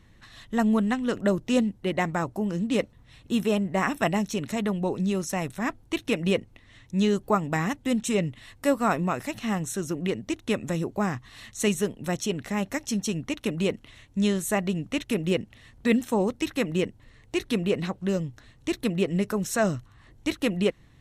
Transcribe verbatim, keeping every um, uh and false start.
Là nguồn năng lượng đầu tiên để đảm bảo cung ứng điện, e vê en đã và đang triển khai đồng bộ nhiều giải pháp tiết kiệm điện như quảng bá, tuyên truyền, kêu gọi mọi khách hàng sử dụng điện tiết kiệm và hiệu quả, xây dựng và triển khai các chương trình tiết kiệm điện như gia đình tiết kiệm điện, tuyến phố tiết kiệm điện, tiết kiệm điện học đường, tiết kiệm điện nơi công sở, tiết kiệm điện